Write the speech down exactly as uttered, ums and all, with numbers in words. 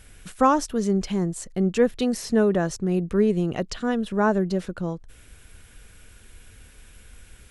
Frost was intense, and drifting snow dust made breathing at times rather difficult.